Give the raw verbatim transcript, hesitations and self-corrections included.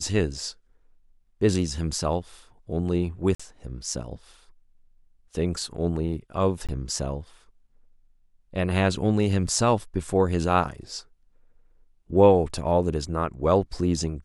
his, busies himself only with himself, thinks only of himself, and has only himself before his eyes. Woe to all that is not well-pleasing